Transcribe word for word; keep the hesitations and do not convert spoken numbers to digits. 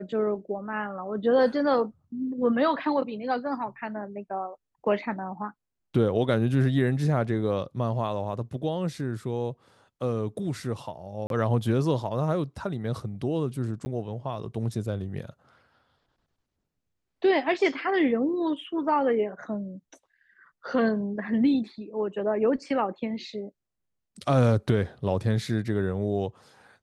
就是国漫了。我觉得真的我没有看过比那个更好看的那个国产漫画。对，我感觉就是《一人之下》这个漫画的话，它不光是说呃故事好，然后角色好，它还有它里面很多的就是中国文化的东西在里面。对，而且他的人物塑造的也很很很立体，我觉得尤其老天师。呃，对，老天师这个人物，